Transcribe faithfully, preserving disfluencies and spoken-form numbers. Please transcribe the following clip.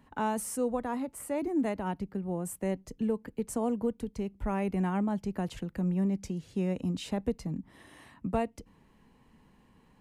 Uh, so what I had said in that article was that, look, it's all good to take pride in our multicultural community here in Shepparton, but